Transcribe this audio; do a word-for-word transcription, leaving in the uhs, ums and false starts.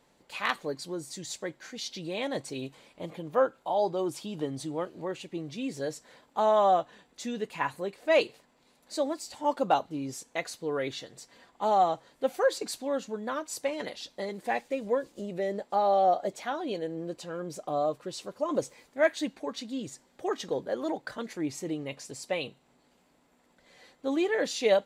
Catholics was to spread Christianity and convert all those heathens who weren't worshiping Jesus uh, to the Catholic faith. So let's talk about these explorations. Uh, the first explorers were not Spanish. In fact, they weren't even uh, Italian in the terms of Christopher Columbus. They're actually Portuguese. Portugal, that little country sitting next to Spain. The leadership